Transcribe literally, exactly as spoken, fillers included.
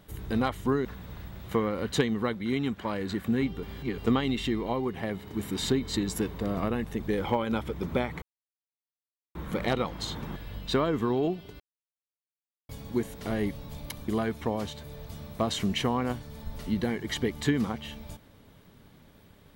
enough room for a team of rugby union players if need be. Yeah, the main issue I would have with the seats is that uh, I don't think they're high enough at the back for adults. So overall, with a low-priced bus from China, you don't expect too much.